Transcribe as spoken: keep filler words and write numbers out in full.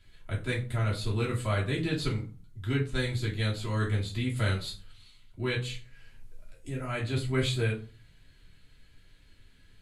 I think, kind of solidified. They did some good things against Oregon's defense, which, you know, I just wish that